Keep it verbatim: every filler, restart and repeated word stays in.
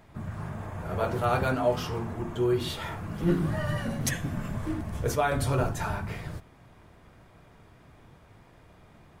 Da war Dragan auch schon gut durch. Es war ein toller Tag.